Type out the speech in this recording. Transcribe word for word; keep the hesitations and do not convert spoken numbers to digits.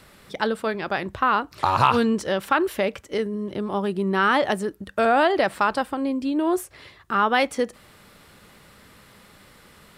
alle Folgen aber ein Paar. Aha. Und äh, Fun Fact, in, im Original, also Earl, der Vater von den Dinos, arbeitet